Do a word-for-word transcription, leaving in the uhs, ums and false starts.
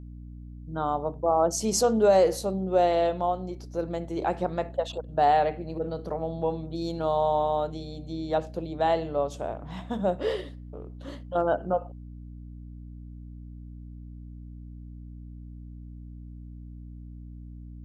No, vabbè, sì, sono due, son due mondi totalmente... di- Anche a me piace bere, quindi quando trovo un buon vino di, di alto livello, cioè... non- non-